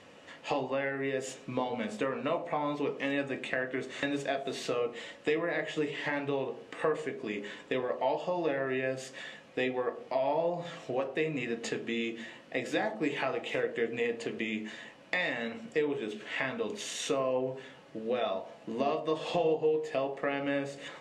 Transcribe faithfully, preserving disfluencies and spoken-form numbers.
hilarious moments. There were no problems with any of the characters in this episode. They were actually handled perfectly. They were all hilarious. They were all what they needed to be, exactly how the characters needed to be, and it was just handled so well. Love the whole hotel premise.